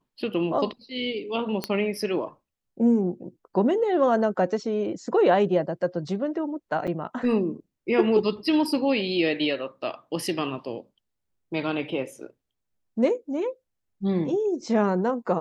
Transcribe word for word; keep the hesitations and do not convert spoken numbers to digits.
ちょっともう今あ、年はもうそれにするわ。うん。ごめんね。まあなんか私、すごいアイディアだったと自分で思った、今。うん。いや、もうどっちもすごいいいアイディアだった。押し花とメガネケース。ね、ね。うん。いいじゃん。なんか、